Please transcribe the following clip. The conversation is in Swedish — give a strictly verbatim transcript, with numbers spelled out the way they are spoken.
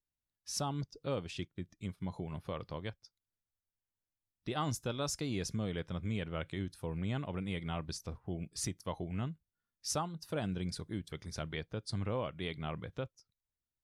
samt översiktligt information om företaget. De anställda ska ges möjligheten att medverka i utformningen av den egna arbetssituationen samt förändrings- och utvecklingsarbetet som rör det egna arbetet.